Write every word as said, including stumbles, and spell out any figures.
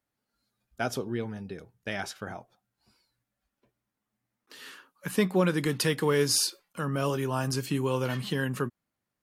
That's what real men do. They ask for help. I think one of the good takeaways or melody lines, if you will, that I'm hearing from